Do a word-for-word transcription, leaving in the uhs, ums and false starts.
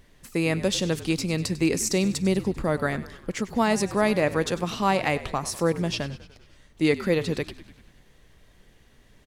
The ambition of getting into the esteemed medical program, which requires a grade average of a high A plus for admission. The accredited